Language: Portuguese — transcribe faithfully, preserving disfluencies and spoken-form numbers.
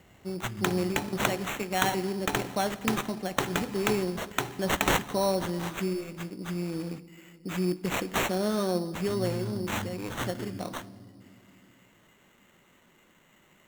Enfim, ele consegue chegar ali na, quase que nos complexos de Deus, nas psicoses de, de, de perseguição, violência, etcétera e tal.